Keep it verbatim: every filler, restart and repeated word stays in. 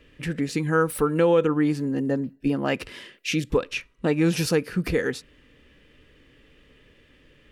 introducing her for no other reason than them being like, she's butch. Like, it was just like, who cares?